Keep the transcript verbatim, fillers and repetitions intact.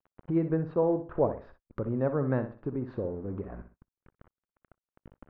He had been sold twice, but he never meant to be sold again.